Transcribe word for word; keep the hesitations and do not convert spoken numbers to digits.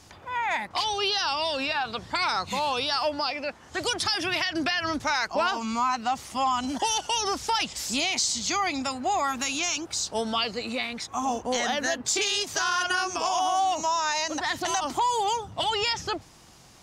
park. Oh, yeah, oh, yeah, the park. Oh, yeah, oh, my, the, the good times we had in Bannerman Park, what? Oh, my, the fun. Oh, oh, the fights. Yes, during the War of the Yanks. Oh, my, the Yanks. Oh, oh and, and the, the teeth on them. Oh, my, and, and the pool. Oh, yes, the